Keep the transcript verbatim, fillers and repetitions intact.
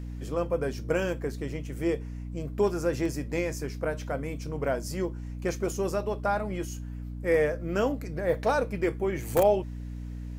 As lâmpadas brancas que a gente vê em todas as residências praticamente no Brasil, que as pessoas adotaram isso. É, não, é claro que depois volta